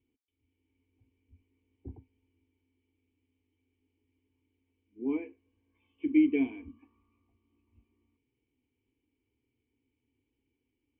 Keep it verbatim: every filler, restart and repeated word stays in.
What's to be done?